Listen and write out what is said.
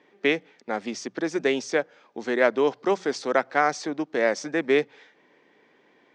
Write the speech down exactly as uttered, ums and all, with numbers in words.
P, na vice-presidência, o vereador professor Acácio, do P S D B,